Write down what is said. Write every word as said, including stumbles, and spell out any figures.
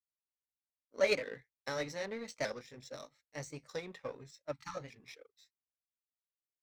Later, Alexander established himself as the acclaimed host of television shows.